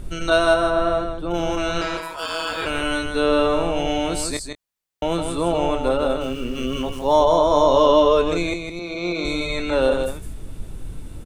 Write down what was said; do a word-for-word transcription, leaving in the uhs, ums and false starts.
جنات الفردوس نزلا خالدين